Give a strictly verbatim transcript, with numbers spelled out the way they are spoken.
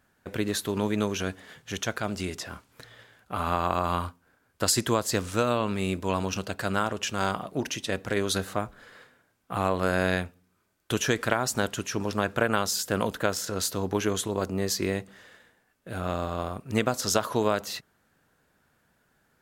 príde s tou novinou, že, že čakám dieťa. A tá situácia veľmi bola možno taká náročná, určite aj pre Jozefa, ale to, čo je krásne, čo, čo možno aj pre nás ten odkaz z toho Božieho slova dnes je, nebáť sa zachovať